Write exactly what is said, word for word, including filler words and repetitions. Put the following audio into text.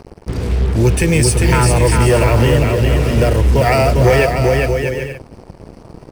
وتني سبحان ربي العظيم للركوع ويك